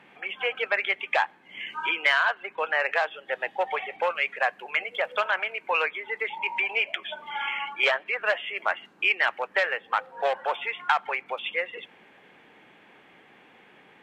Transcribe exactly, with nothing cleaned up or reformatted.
Μισθή και ευεργετικά. Είναι άδικο να εργάζονται με κόπο και πόνο οι κρατούμενοι και αυτό να μην υπολογίζεται στην ποινή τους. Η αντίδρασή μας είναι αποτέλεσμα κόπωσης από υποσχέσεις